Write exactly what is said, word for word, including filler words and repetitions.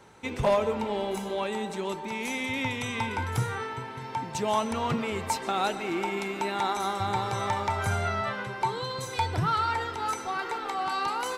ধর্মময় যদি জননী ছাড়িয়া